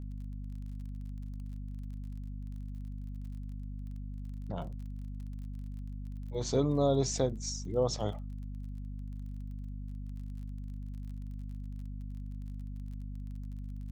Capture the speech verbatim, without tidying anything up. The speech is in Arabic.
نعم. وصلنا للسادس، إجابة صحيحة.